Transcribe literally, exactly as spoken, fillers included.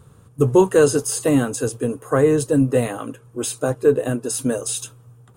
The book as it stands has been praised and damned, respected and dismissed.